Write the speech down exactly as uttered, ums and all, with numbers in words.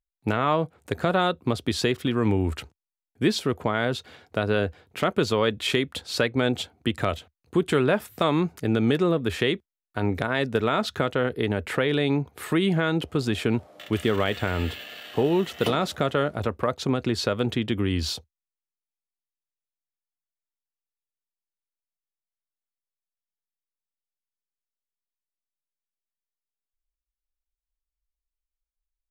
Now, the cutout must be safely removed. This requires that a trapezoid-shaped segment be cut. Put your left thumb in the middle of the shape and guide the glass cutter in a trailing, freehand position with your right hand. Hold the glass cutter at approximately seventy degrees.